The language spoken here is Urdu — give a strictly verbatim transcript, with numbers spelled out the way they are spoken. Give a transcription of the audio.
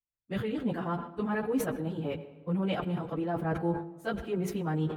مخیریق نے کہا تمہارا کوئی ثبت نہیں ہے۔ انہوں نے اپنے ہم قبیلہ افراد کو ثبت کی نصفی مانی